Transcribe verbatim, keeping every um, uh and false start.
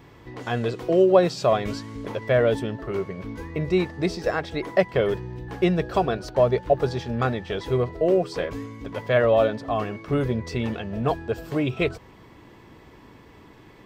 and there's always signs that the Pharaohs are improving. Indeed, this is actually echoed in the comments by the opposition managers, who have all said that the Faroe Islands are an improving team and not the free hit